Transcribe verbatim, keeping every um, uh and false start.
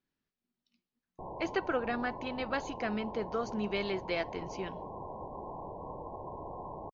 Este programa tiene básicamente dos niveles de atención.